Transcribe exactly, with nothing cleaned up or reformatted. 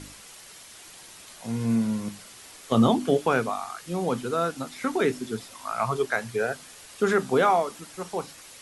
嗯，可能不会吧，因为我觉得能吃过一次就行了，然后就感觉就是不要就之后